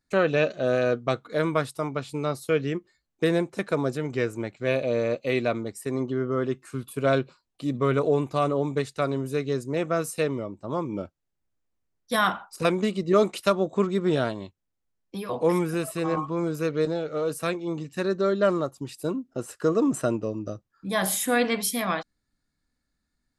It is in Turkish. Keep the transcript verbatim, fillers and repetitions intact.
Şöyle e, bak en baştan başından söyleyeyim. Benim tek amacım gezmek ve e, eğlenmek. Senin gibi böyle kültürel gibi böyle on tane on beş tane müze gezmeyi ben sevmiyorum, tamam mı? Ya Sen bir gidiyorsun kitap okur gibi yani. O yok müze senin, bu müze beni. Ö, Sanki İngiltere'de öyle anlatmıştın. Ha, sıkıldın mı sen de ondan? ya şöyle bir şey var.